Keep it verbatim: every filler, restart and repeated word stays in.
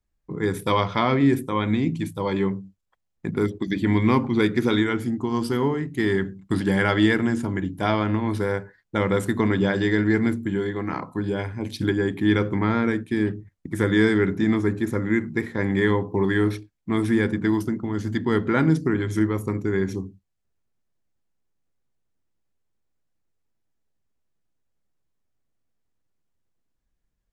Estaba Javi, estaba Nick y estaba yo. Entonces, pues dijimos, no, pues hay que salir al cinco doce hoy, que pues ya era viernes, ameritaba, ¿no? O sea, la verdad es que cuando ya llega el viernes, pues yo digo, no, pues ya al Chile ya hay que ir a tomar, hay que, hay que salir a divertirnos, hay que salir de jangueo, por Dios. No sé si a ti te gustan como ese tipo de planes, pero yo soy bastante de eso.